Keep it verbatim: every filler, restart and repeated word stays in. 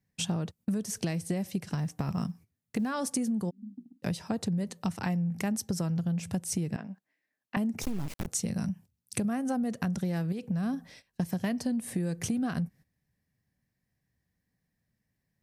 schaut, wird es gleich sehr viel greifbarer. Genau aus diesem Grund nehme ich euch heute mit auf einen ganz besonderen Spaziergang. Einen Klimaspaziergang. Gemeinsam mit Andrea Wegner, Referentin für Klimaanpassung